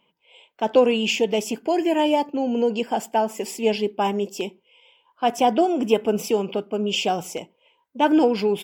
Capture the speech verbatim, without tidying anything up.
который еще до сих пор, вероятно, у многих остался в свежей памяти, хотя дом, где пансион тот помещался, давно уже